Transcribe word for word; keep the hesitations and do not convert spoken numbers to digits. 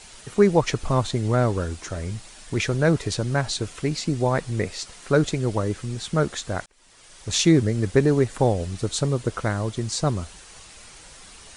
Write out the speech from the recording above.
If we watch a passing railroad train, we shall notice a mass of fleecy white mist floating away from the smokestack, assuming the billowy forms of some of the clouds in summer.